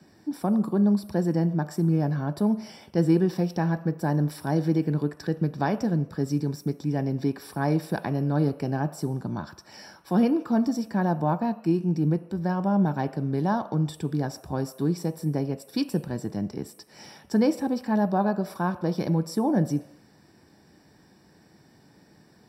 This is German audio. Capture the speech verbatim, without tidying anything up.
von Gründungspräsident Maximilian Hartung. Der Säbelfechter hat mit seinem freiwilligen Rücktritt mit weiteren Präsidiumsmitgliedern den Weg frei für eine neue Generation gemacht. Vorhin konnte sich Carla Borger gegen die Mitbewerber Mareike Miller und Tobias Preuß durchsetzen, der jetzt Vizepräsident ist. Zunächst habe ich Carla Borger gefragt, welche Emotionen sie